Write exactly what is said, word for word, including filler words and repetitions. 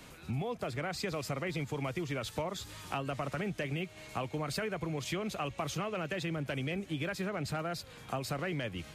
Moltes gràcies als serveis informatius i d'esports, al departament tècnic, al comercial i de promocions, al personal de neteja i manteniment i gràcies avançades al servei mèdic.